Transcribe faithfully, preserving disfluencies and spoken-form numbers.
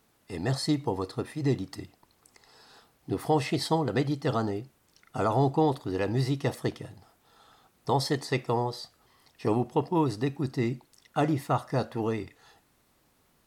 et merci pour votre fidélité. Nous franchissons la Méditerranée à la rencontre de la musique africaine. Dans cette séquence, je vous propose d'écouter Ali Farka Touré